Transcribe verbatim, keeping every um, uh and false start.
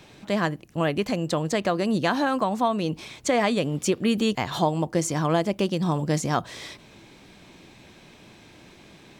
睇下我哋啲聽眾，即係究竟而家香港方面，即係喺迎接呢啲誒項目嘅時候咧，即係基建項目嘅時候。